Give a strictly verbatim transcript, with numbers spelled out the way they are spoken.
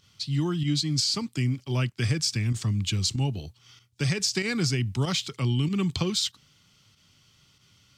you're using something like the headstand from Just Mobile. The headstand is a brushed aluminum post